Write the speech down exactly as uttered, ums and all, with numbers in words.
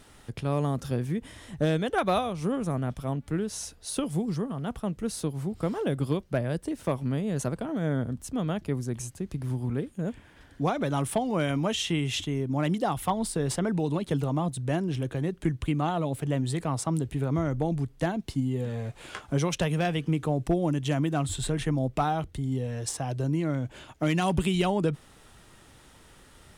clore l'entrevue. Euh, mais d'abord, je veux en apprendre plus sur vous. Je veux en apprendre plus sur vous. Comment le groupe ben, a été formé? Ça fait quand même un, un petit moment que vous existez et que vous roulez. Hein? Oui, ben dans le fond, euh, moi, j'étais mon ami d'enfance, Samuel Baudouin, qui est le drummer du band, je le connais depuis le primaire. Là, on fait de la musique ensemble depuis vraiment un bon bout de temps. Puis euh, un jour, je suis arrivé avec mes compos, on a jammé dans le sous-sol chez mon père, puis euh, ça a donné un, un embryon de